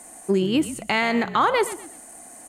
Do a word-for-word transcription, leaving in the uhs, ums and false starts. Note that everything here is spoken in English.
Please, and honest